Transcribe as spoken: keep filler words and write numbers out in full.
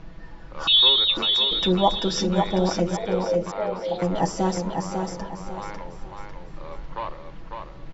to walk to Singapore and, and assess assess